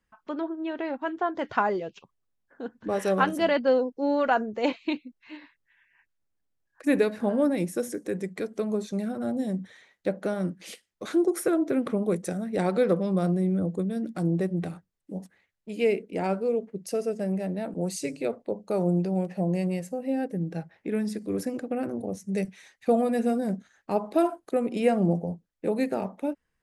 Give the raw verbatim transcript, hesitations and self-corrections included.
나쁜 확률을 환자한테 다 알려줘. 맞아, 안 맞아. 그래도 우울한데. 근데 내가 아. 병원에 있었을 때 느꼈던 것 중에 하나는 약간 한국 사람들은 그런 거 있잖아. "약을 너무 많이 먹으면 안 된다." 뭐 이게 약으로 고쳐서 되는 게 아니라 뭐 "식이요법과 운동을 병행해서 해야 된다." 이런 식으로 생각을 하는 것 같은데 병원에서는 "아파? 그럼 이 약 먹어. 여기가 아파?